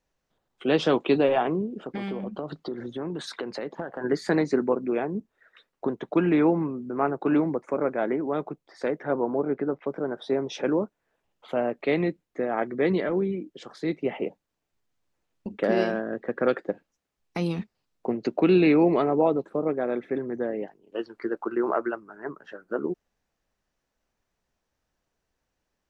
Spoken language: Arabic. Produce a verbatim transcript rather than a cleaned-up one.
فلاشة وكده يعني، فكنت امم. بحطها في التلفزيون، بس كان ساعتها كان لسه نازل برضو يعني. كنت كل يوم، بمعنى كل يوم بتفرج عليه، وانا كنت ساعتها بمر كده بفترة نفسية مش حلوة. فكانت عجباني قوي شخصية يحيى ك... اوكي. ككاركتر. ايوه. كنت كل يوم انا بقعد اتفرج على الفيلم ده يعني، لازم كده كل يوم قبل ما انام اشغله.